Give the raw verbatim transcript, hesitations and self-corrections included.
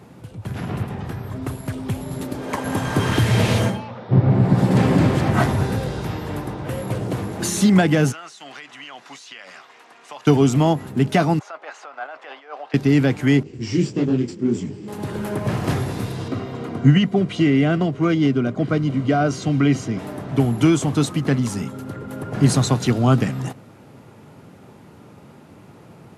Six magasins sont réduits en poussière. Fort heureusement, les quarante-cinq personnes à l'intérieur ont été évacuées juste avant l'explosion. Huit pompiers et un employé de la compagnie du gaz sont blessés, dont deux sont hospitalisés. Ils s'en sortiront indemnes.